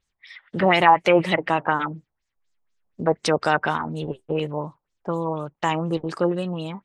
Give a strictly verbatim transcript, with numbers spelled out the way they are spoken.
घर आते घर का काम, बच्चों का काम, ये वो, तो टाइम बिल्कुल भी नहीं है।